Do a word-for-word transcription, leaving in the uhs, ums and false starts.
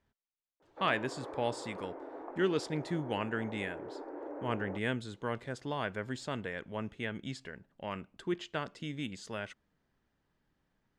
Hi, this is Paul Siegel. You're listening to Wandering D Ms. Wandering D Ms is broadcast live every Sunday at one p.m. Eastern on twitch dot t v slash